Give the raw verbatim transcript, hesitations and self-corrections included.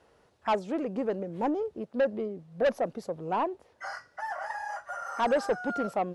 has really given me money. It made me bought some piece of land. Had also put in some